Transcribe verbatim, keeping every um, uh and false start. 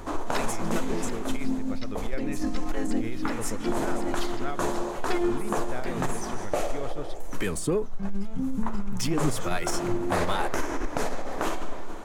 Este pasado viernes, que es proporcionado limitar os direitos religiosos. Pensou? Dia dos Pais, no mar.